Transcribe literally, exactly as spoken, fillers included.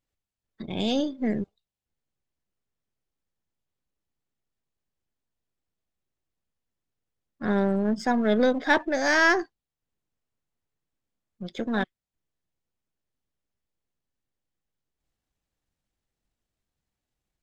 Đấy. Ừ. Ờ, xong rồi lương thấp nữa, nói chung là